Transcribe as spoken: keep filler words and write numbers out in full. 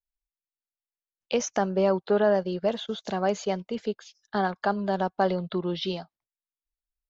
És també autora de diversos treballs científics en el camp de la paleontologia.